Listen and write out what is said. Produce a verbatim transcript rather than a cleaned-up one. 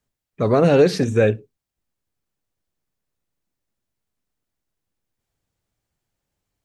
طب انا هغش ازاي؟